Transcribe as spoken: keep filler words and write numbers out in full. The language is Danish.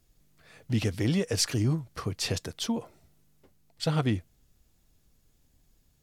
Vi kan vælge at skrive på et tastatur. Så har vi